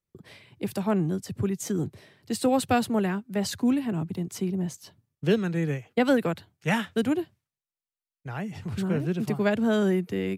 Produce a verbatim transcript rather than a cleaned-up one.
efterhånden ned til politiet. Det store spørgsmål er, hvad skulle han op i den telemast? Ved man det i dag? Jeg ved godt. Ja. Ved du det? Nej, hvor skulle Nej, jeg vide det fra? Det kunne være, du havde et øh,